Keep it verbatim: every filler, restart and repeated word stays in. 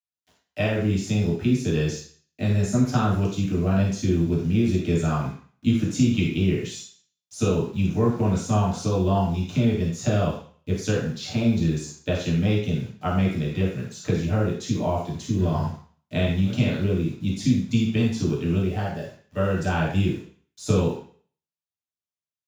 every single piece of this. And then sometimes what you can run into with music is um you fatigue your ears. So you've worked on a song so long, you can't even tell if certain changes that you're making are making a difference because you heard it too often, too long. And you can't really, you're too deep into it to really have that bird's eye view. So